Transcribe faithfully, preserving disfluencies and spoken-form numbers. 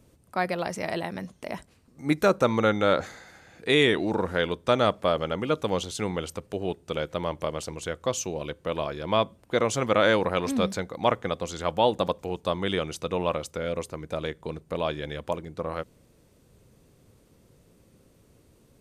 kaikenlaisia elementtejä. Mitä tämmöinen e-urheilu tänä päivänä, millä tavoin se sinun mielestä puhuttelee tämän päivän semmoisia kasuaalipelaajia? Mä kerron sen verran e-urheilusta, mm-hmm. että sen markkinat on siis ihan valtavat, puhutaan miljoonista dollareista ja eurosta, mitä liikkuu nyt pelaajien ja palkintorahojen